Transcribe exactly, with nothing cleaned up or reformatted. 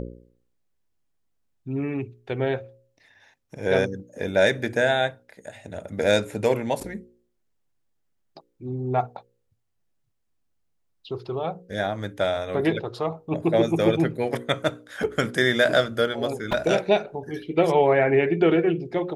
امم تمام. آه، كم؟ اللعيب بتاعك احنا بقى في الدوري المصري؟ لا. شفت بقى؟ ايه يا عم انت، انا قلت لك فاجئتك صح؟ خمس دوريات الكبرى. قلت لي لا في الدوري المصري قلت لك لا. لا، هو مش في ده، هو يعني هي دي الدوريات اللي بتتكوكب